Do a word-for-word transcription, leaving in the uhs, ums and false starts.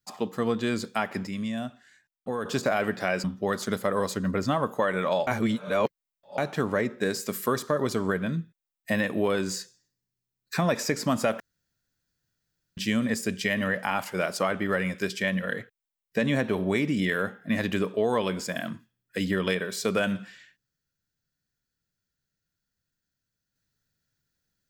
hospital privileges, academia, or just to advertise board certified oral surgeon, but it's not required at all. We know I had to write this. The first part was a written, and it was kind of like six months after June. It's the January after that. So I'd be writing it this January. Then you had to wait a year and you had to do the oral exam a year later. So then